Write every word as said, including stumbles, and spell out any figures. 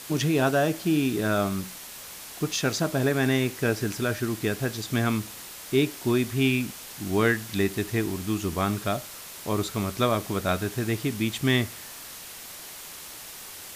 मुझे याद आया कि आ, कुछ अर्सा पहले मैंने एक सिलसिला शुरू किया था जिसमें हम एक कोई भी वर्ड लेते थे उर्दू ज़ुबान का और उसका मतलब आपको बताते थे। देखिए बीच में